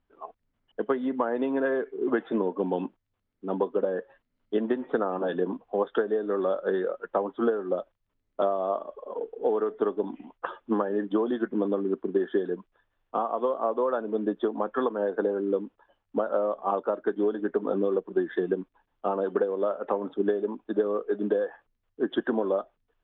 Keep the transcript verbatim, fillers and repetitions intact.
അപ്പോൾ ഈ മൈനിങ്ങിനെ വെച്ച് നോക്കുമ്പം നമുക്കിടെ ഇന്ത്യൻസിനാണേലും ഓസ്ട്രേലിയയിലുള്ള ടൗൺസിലുള്ള ഓരോരുത്തർക്കും മൈനിൽ ജോലി കിട്ടുമെന്നുള്ളൊരു പ്രതീക്ഷയിലും അതോ അതോടനുബന്ധിച്ച് മറ്റുള്ള മേഖലകളിലും ആൾക്കാർക്ക് ജോലി കിട്ടും എന്നുള്ള പ്രതീക്ഷയിലും ആണ് ഇവിടെയുള്ള ടൗൺസിലും ഇത് ഇതിൻ്റെ ചുറ്റുമുള്ള